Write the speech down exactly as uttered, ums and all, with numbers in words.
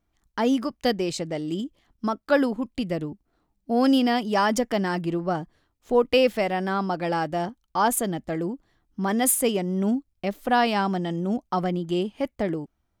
ಐಗುಪ್ತ ದೇಶದಲ್ಲಿ ಮಕ್ಕಳು ಹುಟ್ಟಿದರು ಓನಿನ ಯಾಜಕನಾಗಿರುವ ಪೋಟೀಫೆರನ ಮಗಳಾದ ಆಸನತಳು ಮನಸ್ಸೆಯನ್ನೂ ಎಫ್ರಾಯಾಮನನ್ನೂ ಅವನಿಗೆ ಹೆತ್ತಳು.